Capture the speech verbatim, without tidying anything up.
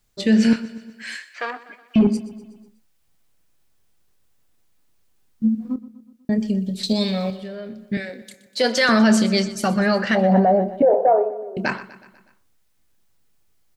觉得他还挺不错呢。我觉得，嗯，就这样的话，其实给小朋友看也还蛮有具有教育意义吧。